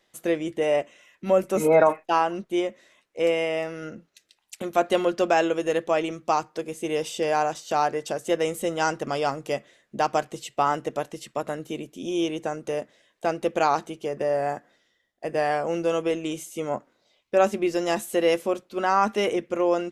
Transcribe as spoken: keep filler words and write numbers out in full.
nostre vite molto Vero. stressanti. E, infatti è molto bello vedere poi l'impatto che si riesce a lasciare, cioè sia da insegnante, ma io anche da partecipante, partecipo a tanti ritiri, tante, tante pratiche ed è, ed è un dono bellissimo. Però sì, bisogna essere fortunate e pronte